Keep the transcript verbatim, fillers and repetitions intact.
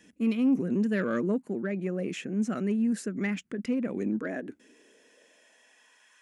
In England, there are local regulations on the use of mashed potato in bread.